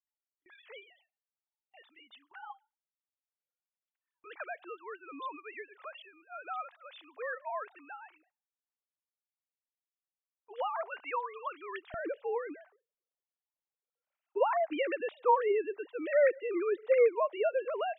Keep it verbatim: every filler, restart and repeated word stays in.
Your faith has made you well. We'll come back to those words in a moment, but here's a question, an honest question. Where are the nine? Why was the only one who returned a foreigner? Why at the end of this story is it the Samaritan who is saved while the others are left